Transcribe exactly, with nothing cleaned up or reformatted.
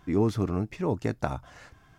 요소로는 필요 없겠다.